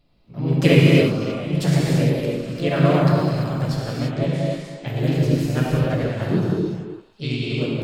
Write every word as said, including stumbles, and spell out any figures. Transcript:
que mucha gente que quiera o no acaba personalmente a nivel institucional por la salud. Y bueno,